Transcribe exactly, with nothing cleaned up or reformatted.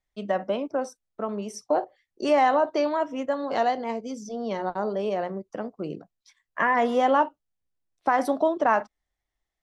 vida bem pros- promíscua e ela tem uma vida, mu- ela é nerdzinha, ela lê, ela é muito tranquila. Aí ela faz um contrato